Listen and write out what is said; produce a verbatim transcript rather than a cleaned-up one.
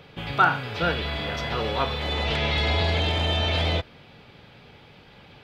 Pak, sorry, nggak saya luap.